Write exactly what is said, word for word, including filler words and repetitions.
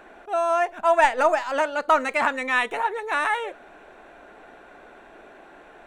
เฮ้ยเอาแหวะแล้วแหวะแล้วตอนนั้นแกทำยังไงแกทำยังไง